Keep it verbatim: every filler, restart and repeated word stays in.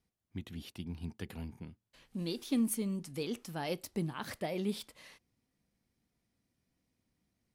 mit wichtigen Hintergründen. Mädchen sind weltweit benachteiligt.